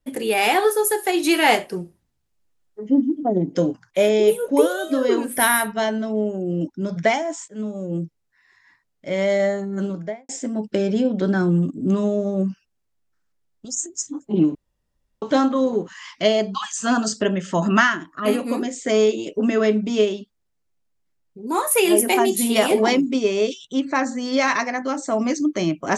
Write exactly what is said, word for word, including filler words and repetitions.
entre elas ou você fez direto? Pronto. É, Meu quando eu Deus! estava no, no, dez, no, é, no décimo período, não, no, no sexto período, faltando é, dois anos para me formar, aí eu Uhum. comecei o meu M B Nossa, e A. Aí eles eu fazia o permitiram? M B A e fazia a graduação ao mesmo tempo.